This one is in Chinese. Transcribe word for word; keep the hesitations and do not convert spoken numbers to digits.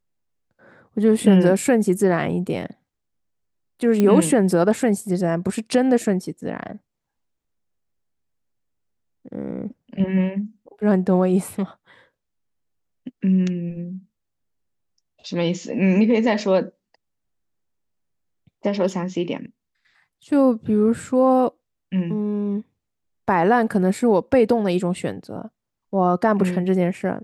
我就选择顺其自然一点，嗯、就是有选择的顺其自然，嗯、不是真的顺其自然。嗯嗯，不知道你懂我意思吗？嗯，什么意思？你你可以再说再说详细一点吗？就比如说，嗯嗯，摆烂可能是我被动的一种选择，我干不成嗯这件事，